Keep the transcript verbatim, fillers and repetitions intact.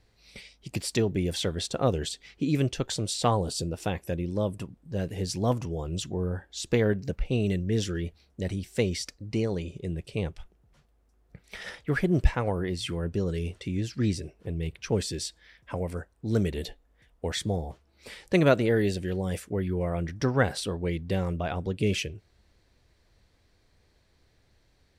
He could still be of service to others. He even took some solace in the fact that he loved that his loved ones were spared the pain and misery that he faced daily in the camp. Your hidden power is your ability to use reason and make choices, however limited or small. Think about the areas of your life where you are under duress or weighed down by obligation.